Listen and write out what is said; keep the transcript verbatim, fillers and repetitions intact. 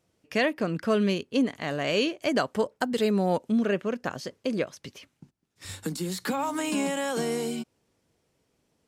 con Call Me in L A e dopo avremo un reportage e gli ospiti. Just call me in L A